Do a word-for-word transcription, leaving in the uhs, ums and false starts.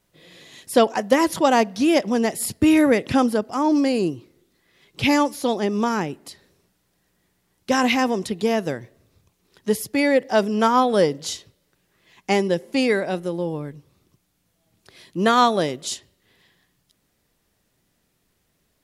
So that's what I get when that Spirit comes up on me. Counsel and might. Got to have them together. The Spirit of knowledge and the fear of the Lord. Knowledge.